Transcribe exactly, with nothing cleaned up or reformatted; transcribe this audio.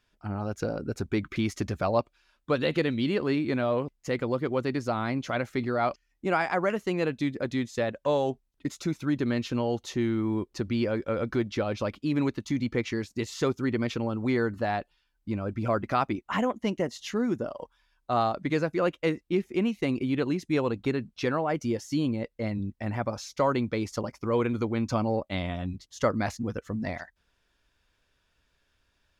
I don't know, that's a that's a big piece to develop. But they could immediately, you know, take a look at what they design, try to figure out, you know, I, I read a thing that a dude a dude said, oh, it's too three-dimensional to to be a, a good judge. Like, even with the two D pictures, it's so three-dimensional and weird that, you know, it'd be hard to copy. I don't think that's true, though, uh, because I feel like if anything, you'd at least be able to get a general idea seeing it and and have a starting base to, like, throw it into the wind tunnel and start messing with it from there.